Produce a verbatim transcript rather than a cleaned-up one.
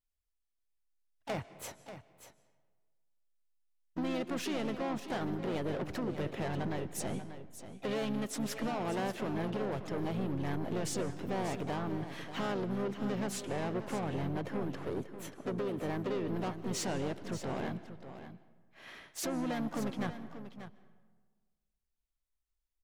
ett. Nere på Skenegatan breder oktoberpölarna ut sig. Regnet som skvalar från den gråtunga himlen löser upp vägdamm, halvmultande höstlöv och kvarlämnad hundskit och bildar en brunvattnig sörja på trottoaren. Solen kommer knappt